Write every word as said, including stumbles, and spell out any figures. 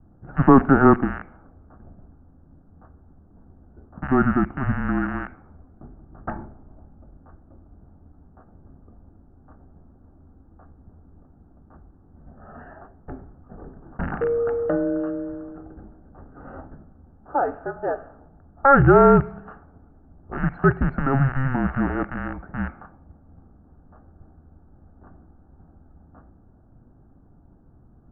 It's about to happen. Provided I put it in the right way. Hi, from Nest. Hi, guys. I'm expecting some L E D mojo happening out here.